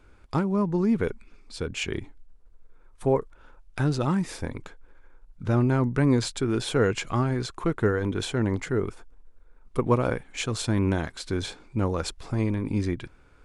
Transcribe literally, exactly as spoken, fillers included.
"I well believe it," said she, "for, as I think, thou now bringest to the search eyes quicker in discerning truth. But what I shall say next is no less plain and easy to